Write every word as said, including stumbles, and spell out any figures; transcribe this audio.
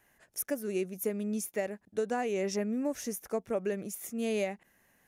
wskazuje wiceminister. Dodaje, że mimo wszystko problem istnieje.